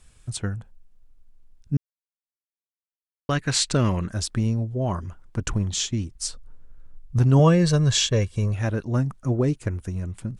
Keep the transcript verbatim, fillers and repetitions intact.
Answered. Like a stone as being warm between sheets. The noise and the shaking had at length awakened the infant,